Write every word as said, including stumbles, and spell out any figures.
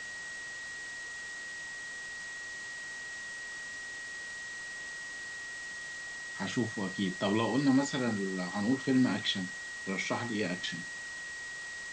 هشوفه اكيد. طب لو قلنا مثلا هنقول فيلم اكشن، رشح لي ايه اكشن؟